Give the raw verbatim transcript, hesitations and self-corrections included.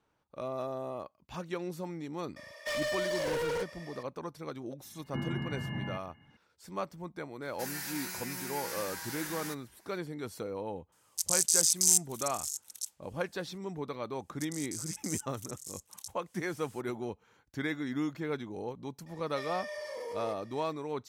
아, 박영섭님은 입 벌리고 누워서 휴대폰 보다가 떨어뜨려가지고 옥수수 다 털릴 뻔했습니다. 스마트폰 때문에 엄지, 검지로 어, 드래그하는 습관이 생겼어요. 활자 신문 보다 어, 활자 신문 보다가도 그림이 흐리면 확대해서 보려고 드래그 이렇게 해가지고 노트북 하다가 아, 노안으로